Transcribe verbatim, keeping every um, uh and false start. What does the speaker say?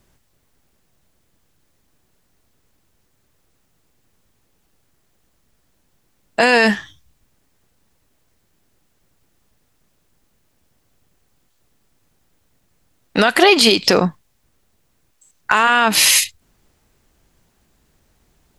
É, não acredito. Ah,